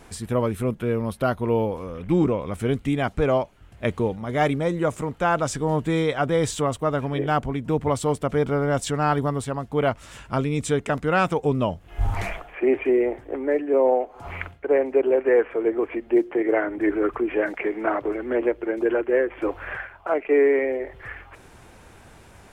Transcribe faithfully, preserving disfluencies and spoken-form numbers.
si trova di fronte a un ostacolo eh, duro, la Fiorentina, però ecco, magari meglio affrontarla secondo te adesso una squadra come il Napoli dopo la sosta per le nazionali, quando siamo ancora all'inizio del campionato, o no? Sì, sì, è meglio prenderle adesso, le cosiddette grandi, per cui c'è anche il Napoli, è meglio prenderle adesso, anche